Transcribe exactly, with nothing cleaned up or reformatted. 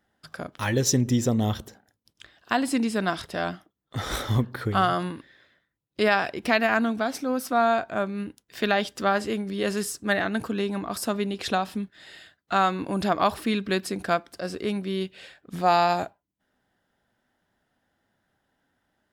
gehabt. Alles in dieser Nacht? Alles in dieser Nacht, ja. Okay. Ähm, ja, keine Ahnung, was los war. Ähm, vielleicht war es irgendwie, also es, meine anderen Kollegen haben auch so wenig geschlafen ähm, und haben auch viel Blödsinn gehabt. Also irgendwie war